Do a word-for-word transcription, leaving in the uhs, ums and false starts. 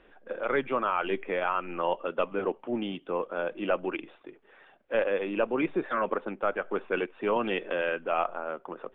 eh, regionali che hanno eh, davvero punito eh, i laburisti. Eh, I laburisti si erano presentati a queste elezioni eh, da, eh, come